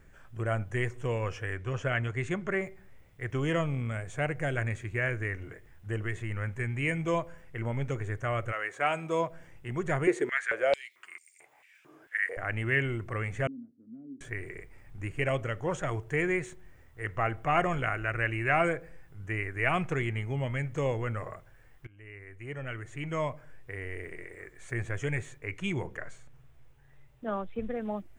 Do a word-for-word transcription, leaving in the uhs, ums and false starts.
durante estos eh, dos años, que siempre estuvieron cerca de las necesidades del, del vecino, entendiendo el momento que se estaba atravesando, y muchas veces, más allá de que eh, a nivel provincial se dijera otra cosa, ustedes eh, palparon la, la realidad de, de Antro y en ningún momento, bueno, le dieron al vecino eh, sensaciones equívocas. No, siempre hemos